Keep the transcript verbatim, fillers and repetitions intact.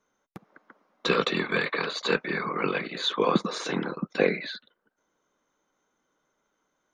Dirty Vegas' debut release was the single "Days".